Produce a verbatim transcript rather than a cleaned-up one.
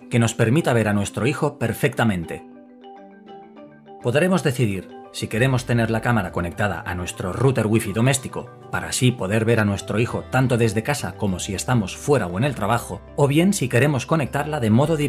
que nos permita ver a nuestro hijo perfectamente. Podremos decidir si queremos tener la cámara conectada a nuestro router Wi-Fi doméstico para así poder ver a nuestro hijo tanto desde casa como si estamos fuera o en el trabajo, o bien si queremos conectarla de modo directo